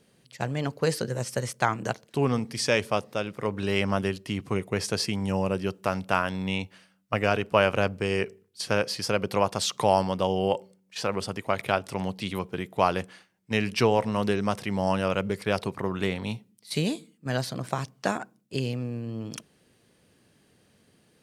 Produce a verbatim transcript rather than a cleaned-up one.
Cioè almeno questo deve essere standard. Tu non ti sei fatta il problema del tipo che questa signora di ottanta anni magari poi avrebbe si sarebbe trovata scomoda o ci sarebbe stato qualche altro motivo per il quale nel giorno del matrimonio avrebbe creato problemi? Sì, me la sono fatta e